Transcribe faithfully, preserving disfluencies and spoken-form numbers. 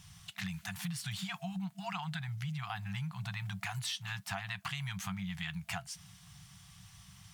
klingt, dann findest du hier oben oder unter dem Video einen Link, unter dem du ganz schnell Teil der Premium-Familie werden kannst.